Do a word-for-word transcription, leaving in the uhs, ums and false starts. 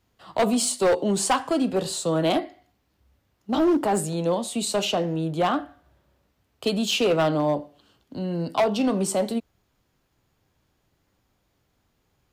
Ho visto un sacco di persone, ma un casino sui social media, che dicevano oggi non mi sento di